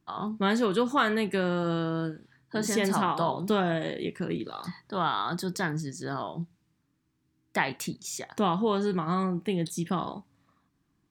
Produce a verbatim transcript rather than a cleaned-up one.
啊，没关系，我就换那个鹤仙草冻，对，也可以啦。对啊，就暂时之后代替一下。对啊，或者是马上订个机票